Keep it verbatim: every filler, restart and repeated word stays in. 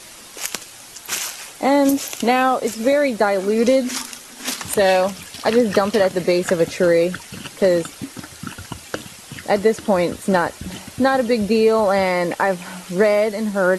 And now it's very diluted, so I just dump it at the base of a tree, because at this point it's not not a big deal, and I've read and heard